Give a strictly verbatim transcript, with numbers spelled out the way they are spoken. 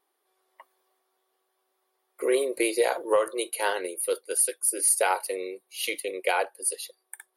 Green beat out Rodney Carney for the Sixers' starting shooting guard position.